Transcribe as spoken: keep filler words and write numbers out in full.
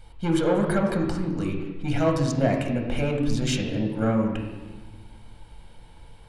He was overcome completely. He held his neck in a pained position and groaned.